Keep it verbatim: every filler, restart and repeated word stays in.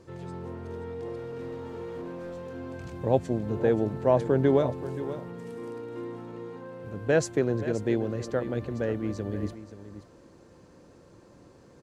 We're hopeful that they will prosper and do well. The best feeling is going to be when they start making babies and we